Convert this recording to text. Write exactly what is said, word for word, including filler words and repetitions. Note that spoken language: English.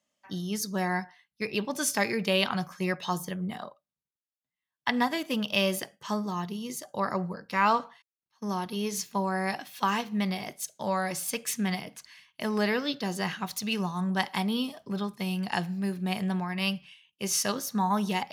ease where you're able to start your day on a clear, positive note. Another thing is Pilates or a workout. Pilates for five minutes or six minutes. It literally doesn't have to be long, but any little thing of movement in the morning is so small, yet